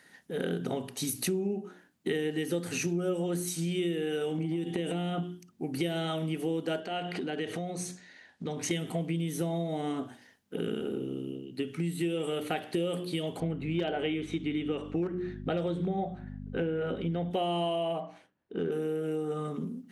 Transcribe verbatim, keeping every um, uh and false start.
Euh, donc Tistou, euh, les autres joueurs aussi euh, au milieu de terrain ou bien au niveau d'attaque, la défense. Donc c'est une combinaison euh, de plusieurs facteurs qui ont conduit à la réussite du Liverpool. Malheureusement, euh, ils n'ont pas euh,